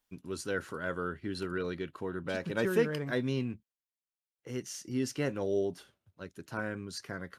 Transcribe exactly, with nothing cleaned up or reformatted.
was there forever. He was a really good quarterback. And I think, I mean, it's he was getting old. Like, the time was kind of